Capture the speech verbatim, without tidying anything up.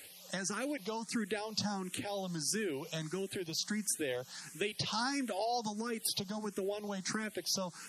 as I would go through downtown Kalamazoo and go through the streets there, they timed all the lights to go with the one-way traffic. So